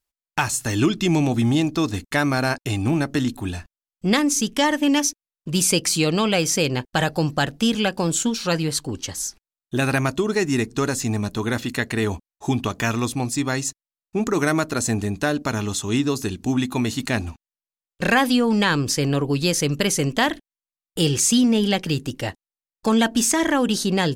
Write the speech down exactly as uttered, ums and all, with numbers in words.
Hasta el último movimiento de cámara en una película. Nancy Cárdenas diseccionó la escena para compartirla con sus radioescuchas. La dramaturga y directora cinematográfica creó, junto a Carlos Monsiváis, un programa trascendental para los oídos del público mexicano. Radio UNAM se enorgullece en presentar El cine y la crítica, con la pizarra original